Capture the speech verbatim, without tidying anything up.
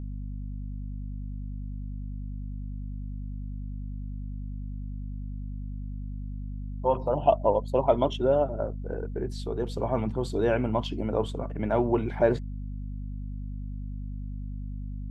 هو بصراحة هو بصراحة الماتش ده، في فرقة السعودية بصراحة، المنتخب السعودية عمل ماتش جامد أوي بصراحة، من أول حارس